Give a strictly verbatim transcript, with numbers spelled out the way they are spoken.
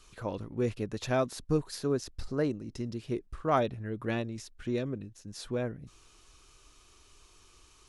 He called her wicked. The child spoke so as plainly to indicate pride in her granny's preeminence in swearing.